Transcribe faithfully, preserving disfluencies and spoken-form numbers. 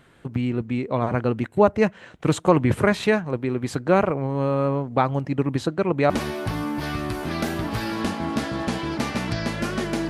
lebih lebih olahraga lebih kuat ya, terus kok lebih fresh ya, lebih lebih segar, bangun tidur lebih segar, lebih apa.